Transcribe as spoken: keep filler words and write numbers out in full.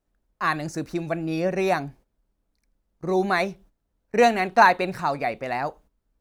อ่านหนังสือพิมพ์วันนี้เรียงรู้ไหมเรื่องนั้นกลายเป็นข่าวใหญ่ไปแล้ว